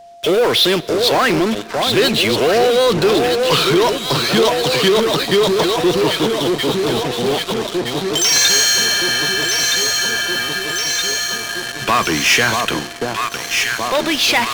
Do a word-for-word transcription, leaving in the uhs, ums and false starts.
Poor Simple Simon bids you all adieu. Bobby Shafton. Bobby Shafton.